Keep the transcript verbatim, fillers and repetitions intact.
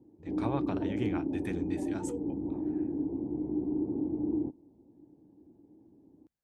で、川から湯気が出てるんですよ、あそこ。